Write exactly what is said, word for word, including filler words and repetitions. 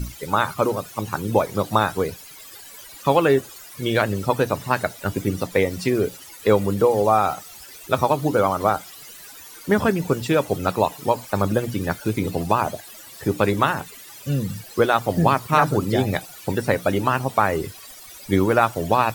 เก๋มากเขาโดนคำถามนี้บ่อยมากๆเว้ยเขาก็เลยมีอันหนึ่งเขาเคยสัมภาษณ์กับหนังสือพิมพ์สเปนชื่อเอลมุนโดว่าแล้วเขาก็พูดไปประมาณว่าไม่ค่อยมีคนเชื่อผมนักหรอกว่าแต่มันเป็นเรื่องจริงนะคือสิ่งที่ผมวาดอ่ะคือปริมาตรเวลาผมวาดภาพหุ่นยิ่งอ่ะผมจะใส่ปริมาตรเข้าไปหรือเวลาผมวาด